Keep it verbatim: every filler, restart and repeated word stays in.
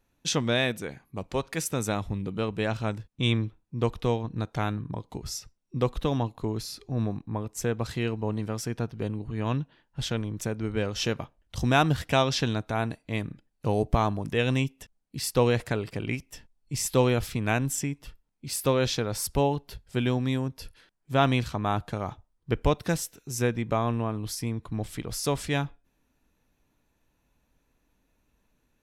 שומע את זה. בפודקאסט הזה אנחנו נדבר ביחד עם דוקטור נתן מרקוס. דוקטור מרקוס הוא מרצה בכיר באוניברסיטת בן גוריון, אשר נמצאת בבאר שבע. תחומי המחקר של נתן הם אירופה המודרנית, היסטוריה כלכלית, היסטוריה פיננסית, היסטוריה של הספורט ולאומיות, והמלחמה הקרה. בפודקאסט זה דיברנו על נושאים כמו פילוסופיה,